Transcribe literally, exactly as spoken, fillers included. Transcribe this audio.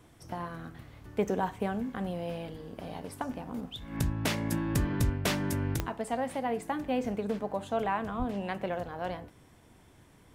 Esta titulación a nivel eh, a distancia, vamos. A pesar de ser a distancia y sentirte un poco sola, ¿no?, ante el ordenador,